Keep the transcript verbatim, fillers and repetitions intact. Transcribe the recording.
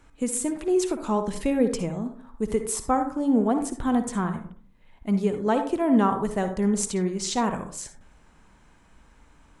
His symphonies recall the fairy tale with its sparkling once upon a time, and yet like it are not without their mysterious shadows.